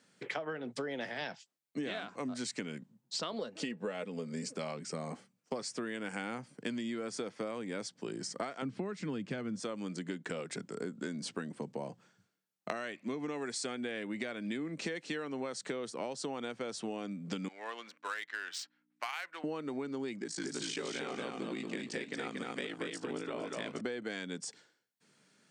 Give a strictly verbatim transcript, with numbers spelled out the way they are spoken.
covering in three and a half. Yeah, yeah. I'm just gonna Sumlin. keep rattling these dogs off. Plus three and a half in the U S F L. Yes, please. I, unfortunately, Kevin Sumlin's a good coach at the in spring football. All right, moving over to Sunday. We got a noon kick here on the West Coast. Also on F S one, the New Orleans Breakers. Five to one to win the league. This is this the is showdown, showdown of the weekend, taking on the favorites to win it all. Tampa Bay Bandits.